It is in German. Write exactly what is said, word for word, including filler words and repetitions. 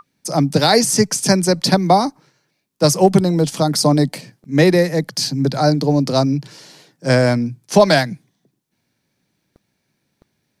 Am dreißigsten September das Opening mit Frank Sonic, Mayday Act mit allem drum und dran. Ähm, Vormerken.